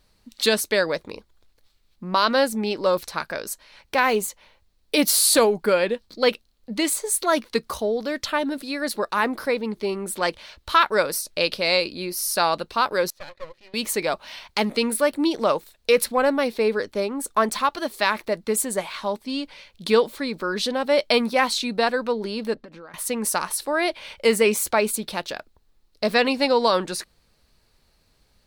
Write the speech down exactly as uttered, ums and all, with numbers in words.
Just bear with me. Mama's meatloaf tacos. Guys, it's so good. Like, this is like the colder time of years where I'm craving things like pot roast, aka you saw the pot roast taco a few weeks ago, and things like meatloaf. It's one of my favorite things, on top of the fact that this is a healthy, guilt-free version of it. And yes, you better believe that the dressing sauce for it is a spicy ketchup. If anything alone, just